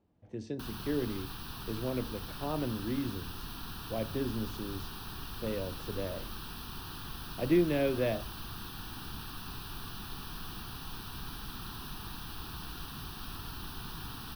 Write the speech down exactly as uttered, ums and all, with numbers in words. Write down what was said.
This insecurity is one of the common reasons why businesses fail today. I do know that